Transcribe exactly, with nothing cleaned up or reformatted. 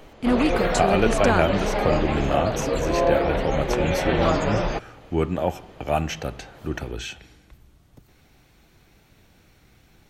Alle drei Herren des Konglomerats, sich der Reformationsloh nannten, wurden auch Ranstadt-lutherisch.